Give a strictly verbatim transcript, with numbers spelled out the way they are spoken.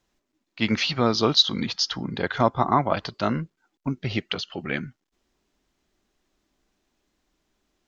Gegen Fieber sollst du nichts tun, der Körper arbeitet dann und behebt das Problem.